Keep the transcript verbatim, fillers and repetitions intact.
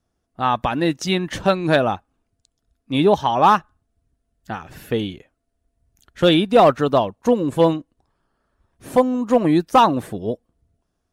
啊，把那筋撑开了，你就好了，啊，非也。所以一定要知道，中风风重于脏腑，